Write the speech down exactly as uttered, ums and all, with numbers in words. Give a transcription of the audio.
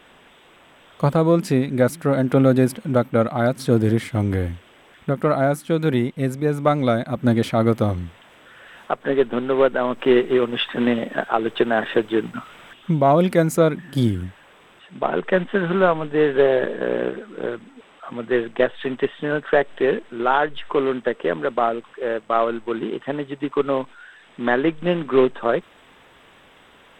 কথা বলছি gastroenterologist doctor Ayaz চৌধুরীর সঙ্গে। ডক্টর আয়াজ চৌধুরী, এসবিএস বাংলায় আপনাকে স্বাগতম। আপনাকে ধন্যবাদ আমাকে এই অনুষ্ঠানে আলোচনায় আসার জন্য। বাউল ক্যান্সার কি? বাউল ক্যান্সার হলো আমাদের আমাদের গ্যাস্ট্রোইন্টেস্টিনাল ট্র্যাক্টের লার্জ কোলনটাকে আমরা বাউল বাউল বলি। এখানে যদি কোনো ম্যালিগন্যান্ট গ্রোথ হয়